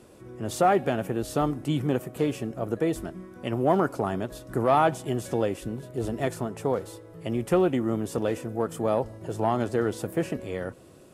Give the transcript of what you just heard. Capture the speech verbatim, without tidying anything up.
And a side benefit is some dehumidification of the basement. In warmer climates, garage installations is an excellent choice, and utility room installation works well as long as there is sufficient air